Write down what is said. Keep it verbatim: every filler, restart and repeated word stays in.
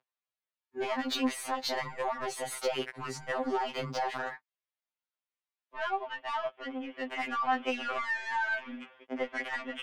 Managing such an enormous estate was no light endeavor. Well, without the use of technology or um, different kinds of